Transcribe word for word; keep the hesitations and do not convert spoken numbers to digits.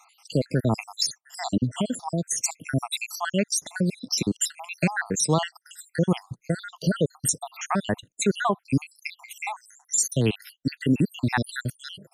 Products and products products are used errors like errors to help you stay. You can even have